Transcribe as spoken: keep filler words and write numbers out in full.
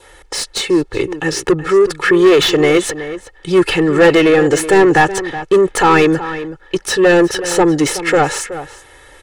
Stupid as the brute creation is, you can readily understand that, in time, it learned some distrust.